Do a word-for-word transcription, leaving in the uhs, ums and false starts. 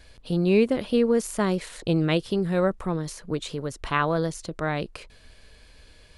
He knew that he was safe in making her a promise which he was powerless to break.